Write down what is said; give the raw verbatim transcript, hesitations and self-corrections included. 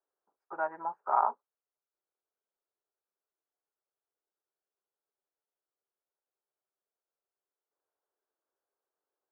作られますか？